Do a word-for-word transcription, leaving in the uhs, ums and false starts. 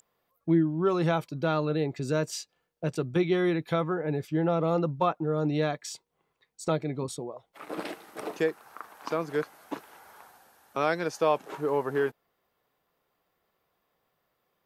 we really have to dial it in, because that's that's a big area to cover, and if you're not on the button or on the X, it's not going to go so well. Okay, sounds good. I'm going to stop over here.